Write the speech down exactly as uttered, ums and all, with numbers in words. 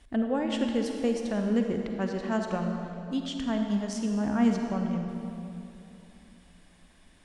And why should his face turn livid, as it has done, each time he has seen my eyes upon him?